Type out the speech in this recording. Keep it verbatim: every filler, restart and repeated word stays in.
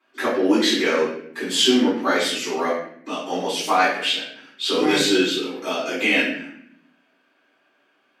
a couple of weeks ago, consumer prices were up uh, almost five percent. So right. This is, uh, again,